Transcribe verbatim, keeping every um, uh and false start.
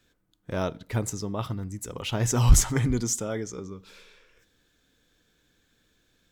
Ja, kannst du so machen, dann sieht's aber scheiße aus am Ende des Tages, also